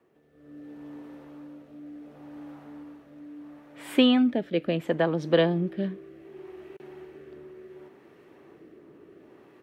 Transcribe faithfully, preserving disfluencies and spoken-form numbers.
Sinta a frequência da luz branca.